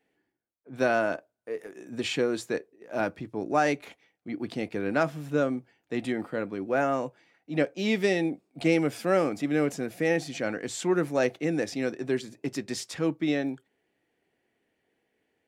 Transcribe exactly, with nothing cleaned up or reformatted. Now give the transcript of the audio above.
the the shows that uh, people like. We we can't get enough of them. They do incredibly well. You know, even Game of Thrones, even though it's in the fantasy genre, is sort of like in this. You know, there's it's a dystopian